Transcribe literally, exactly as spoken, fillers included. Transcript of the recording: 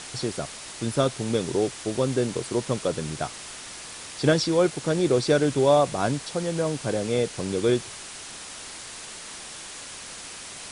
사실상 군사동맹으로 복원된 것으로 평가됩니다. 지난 시월 북한이 러시아를 도와 만 천여 명가량의 병력을